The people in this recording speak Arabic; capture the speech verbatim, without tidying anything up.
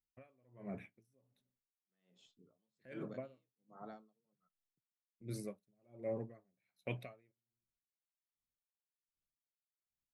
معلقة الا ربع ملح بالظبط. ماشي، يبقى نص كيلو حلو بعد. بانيه ومعلقه الا ربع ملح. بالظبط معلقة الا ربع ملح، تحط عليه